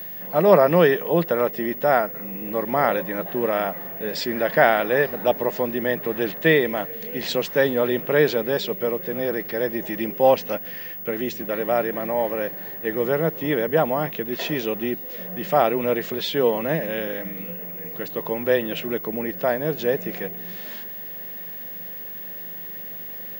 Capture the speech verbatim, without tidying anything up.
Allora noi, oltre all'attività normale di natura eh, sindacale, l'approfondimento del tema, il sostegno alle imprese adesso per ottenere i crediti d'imposta previsti dalle varie manovre governative, abbiamo anche deciso di, di fare una riflessione, eh, questo convegno sulle comunità energetiche,